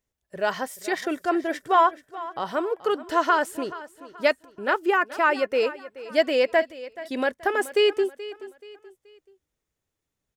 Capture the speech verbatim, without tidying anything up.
रहस्यशुल्कं दृष्ट्वा अहं क्रुद्धः अस्मि यत् न व्याख्यायते यदेतत् किमर्थम् अस्ति इति।